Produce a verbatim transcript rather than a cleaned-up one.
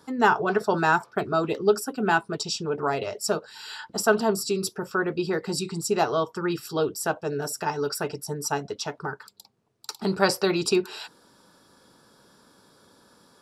In that wonderful math print mode, it looks like a mathematician would write it. So sometimes students prefer to be here because you can see that little three floats up in the sky. Looks like it's inside the check mark. And press thirty-two.